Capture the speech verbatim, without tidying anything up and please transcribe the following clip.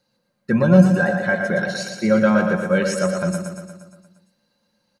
The monastic patriarch Theodore the First of Constantinople.